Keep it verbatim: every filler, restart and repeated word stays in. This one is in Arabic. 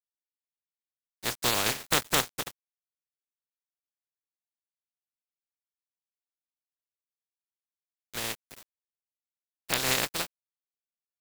الطبيعي. هل هي أكلة؟